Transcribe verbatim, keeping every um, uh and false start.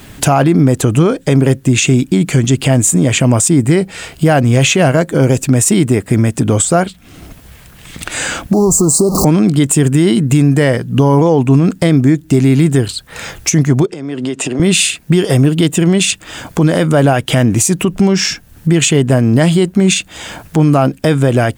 Talim metodu emrettiği şeyi ilk önce kendisinin yaşamasıydı. Yani yaşayarak öğretmesiydi kıymetli dostlar. Bu hususiyet onun getirdiği dinde doğru olduğunun en büyük delilidir. Çünkü bu emir getirmiş, bir emir getirmiş, bunu evvela kendisi tutmuş, bir şeyden nehyetmiş, bundan evvela